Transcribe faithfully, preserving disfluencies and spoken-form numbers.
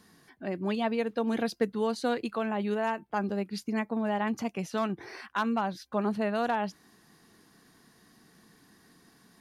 eh, muy abierto, muy respetuoso y con la ayuda tanto de Cristina como de Arantxa, que son ambas conocedoras